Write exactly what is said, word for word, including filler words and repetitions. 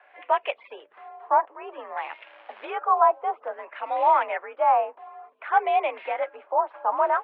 bucket seats, front reading lamp. A vehicle like this doesn't come along every day. Come in and get it before someone else